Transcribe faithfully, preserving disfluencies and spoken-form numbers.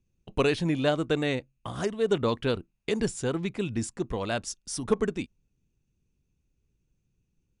Operation ഇല്ലാതെ തന്നെ Ayurveda doctor എന്റെ സെർവിക്കൽ ഡിസ്ക് പ്രോലാപ്സ് സുഖപ്പെടുത്തി.